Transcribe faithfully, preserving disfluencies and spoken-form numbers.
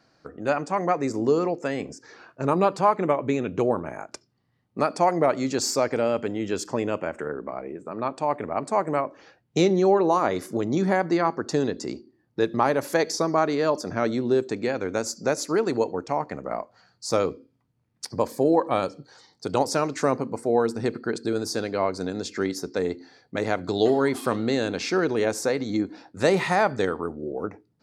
I'm talking about these little things. And I'm not talking about being a doormat. I'm not talking about you just suck it up and you just clean up after everybody. I'm not talking about, I'm talking about in your life, when you have the opportunity that might affect somebody else and how you live together, that's, that's really what we're talking about. So before, uh, so don't sound a trumpet before as the hypocrites do in the synagogues and in the streets, that they may have glory from men. Assuredly, I say to you, they have their reward.